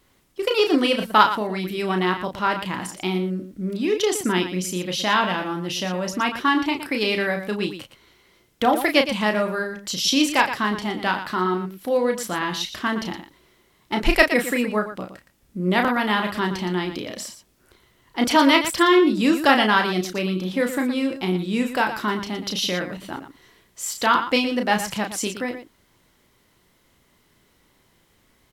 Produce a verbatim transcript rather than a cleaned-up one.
You can even leave a thoughtful review on Apple Podcast, and you just might receive a shout out on the show as my content creator of the week. Don't forget to head over to she's got content dot com forward slash content and pick up your free workbook. Never run out of content ideas. Until next time, you've got an audience waiting to hear from you, and you've got content to share with them. Stop being the best kept secret